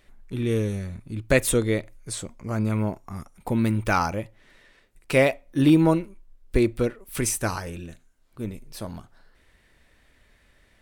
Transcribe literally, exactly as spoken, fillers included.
il, il pezzo che adesso andiamo a commentare, che è Lemon Pepper Freestyle. Quindi insomma